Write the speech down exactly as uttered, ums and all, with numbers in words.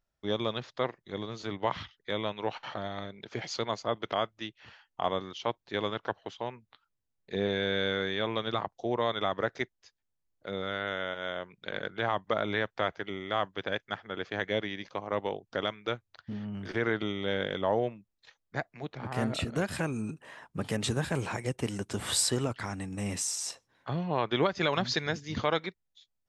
ويلا نفطر، يلا ننزل البحر، يلا نروح آه، في حصينة ساعات بتعدي على الشط، يلا نركب حصان، آه، يلا نلعب كورة، نلعب راكت، آه، آه، لعب بقى اللي هي بتاعت اللعب بتاعتنا احنا اللي فيها جري دي، كهرباء والكلام ده، مم. غير ال- العوم. لا ما متعة. كانش دخل ما كانش دخل الحاجات اللي تفصلك عن الناس. اه دلوقتي لو نفس الناس دي خرجت